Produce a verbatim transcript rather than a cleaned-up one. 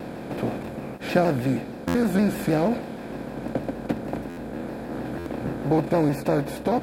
chave presencial, botão Start Stop,